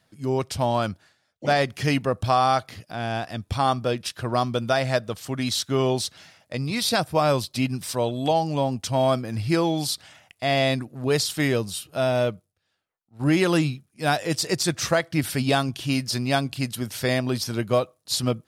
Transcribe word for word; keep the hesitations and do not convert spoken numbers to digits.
your time, they had Keebra Park uh, and Palm Beach, Currumbin. They had the footy schools. And New South Wales didn't for a long, long time. And Hills and Westfields uh, really, you know, it's it's attractive for young kids and young kids with families that have got some